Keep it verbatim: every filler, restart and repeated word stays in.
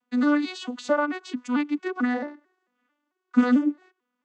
그녀의 속사람에 집중했기 때문에 그는